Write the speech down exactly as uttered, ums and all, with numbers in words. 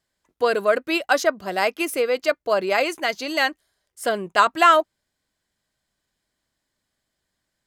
परवडपी अशे भलायकी सेवेचे पर्यायच नाशिल्ल्यान संतापलां हांव.